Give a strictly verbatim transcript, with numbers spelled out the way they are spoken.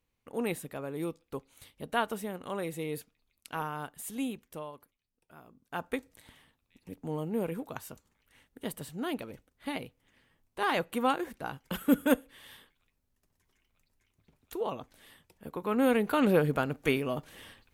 unissa kävelyjuttu. Ja tää tosiaan oli siis ää, Sleep Talk-appi. Nyt mulla on nyöri hukassa. Mitäs tässä näin kävi? Hei, tää ei oo kivaa yhtään. Tuolla. Koko nyörin kansi on hypännyt piiloon.